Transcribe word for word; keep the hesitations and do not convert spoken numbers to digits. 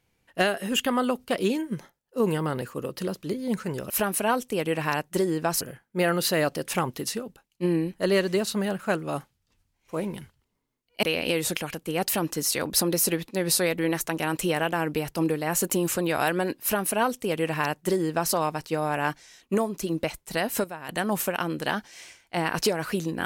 Eh, hur ska man locka in unga människor då till att bli ingenjör? Framförallt är det ju det här att drivas. Mer än att säga att det är ett framtidsjobb. Mm. Eller är det det som är själva poängen? Det är ju såklart att det är ett framtidsjobb. Som det ser ut nu så är du nästan garanterad arbete om du läser till ingenjör. Men framförallt är det ju det här att drivas av att göra någonting bättre för världen och för andra. Att göra skillnad.